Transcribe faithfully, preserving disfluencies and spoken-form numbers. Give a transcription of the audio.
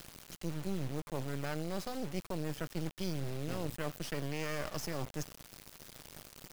de gode coverbandene og sånn, de kommer jo fra Filippinene og fra forskjellige asiatiske